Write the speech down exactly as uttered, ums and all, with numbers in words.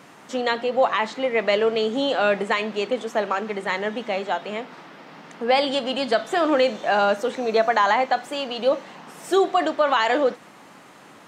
चीना के वो एशले रेबेलो ने ही डिज़ाइन किए थे, जो सलमान के डिज़ाइनर भी कहे जाते हैं। वेल well, ये वीडियो जब से उन्होंने सोशल मीडिया पर डाला है तब से ये वीडियो सुपर डुपर वायरल हो